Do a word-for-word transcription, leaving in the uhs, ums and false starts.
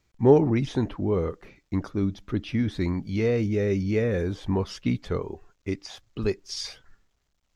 More recent work includes producing Yeah Yeah Yeah's Mosquito, its Blitz.